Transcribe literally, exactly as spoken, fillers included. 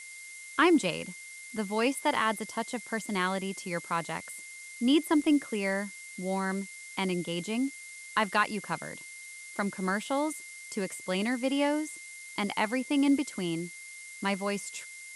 I'm Jade, the voice that adds a touch of personality to your projects. Need something clear, warm, and engaging? I've got you covered. From commercials to explainer videos and everything in between, my voice